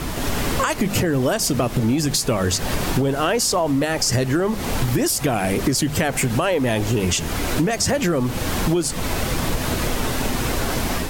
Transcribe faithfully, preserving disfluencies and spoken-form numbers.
I could care less about the music stars. When I saw Max Headroom, this guy is who captured my imagination. Max Headroom was